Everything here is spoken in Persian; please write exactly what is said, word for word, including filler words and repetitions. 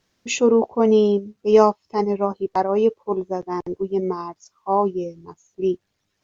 شروع کنیم به یافتن راهی برای پل زدن روی مرزهای نسلی